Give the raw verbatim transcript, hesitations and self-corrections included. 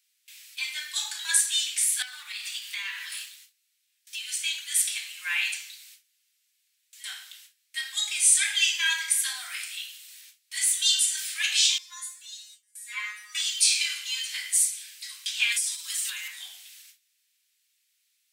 And the book must be accelerating that way. Do you think this can be right? No. The book is certainly not accelerating. This means the friction must be exactly two newtons to cancel with my pole.